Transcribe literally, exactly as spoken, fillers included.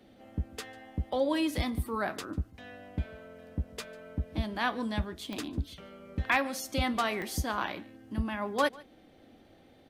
Always and forever. And that will never change. I will stand by your side, no matter what